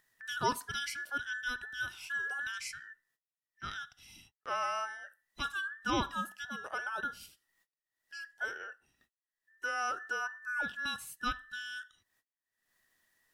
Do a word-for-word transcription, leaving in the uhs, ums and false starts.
Translation for India to be a Hindu nation. And, uh, I think God has given a lot of people the, the boldness that they